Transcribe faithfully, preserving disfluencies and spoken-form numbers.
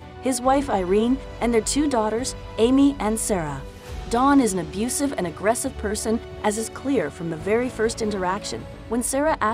his wife Irene, and their two daughters, Amy and Sarah. Don is an abusive and aggressive person, as is clear from the very first interaction, when Sarah asks